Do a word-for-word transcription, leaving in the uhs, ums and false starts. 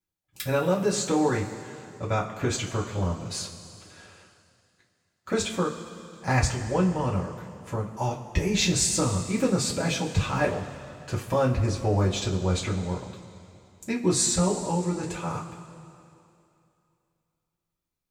And I love this story about Christopher Columbus. Christopher asked one monarch for an audacious sum, even a special title, to fund his voyage to the Western world. It was so over the top.